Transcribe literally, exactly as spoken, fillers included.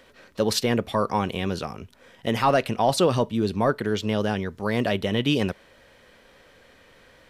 that will stand apart on Amazon, and how that can also help you as marketers nail down your brand identity and the